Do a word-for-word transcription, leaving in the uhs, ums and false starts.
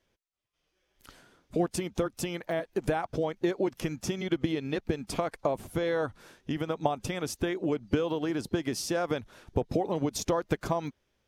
fourteen thirteen at that point. It would continue to be a nip-and-tuck affair, even though Montana State would build a lead as big as seven, but Portland would start to come